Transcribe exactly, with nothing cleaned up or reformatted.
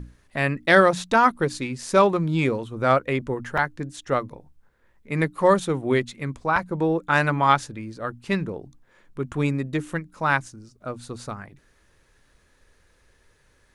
An aristocracy seldom yields without a protracted struggle, in the course of which implacable animosities are kindled between the different classes of society.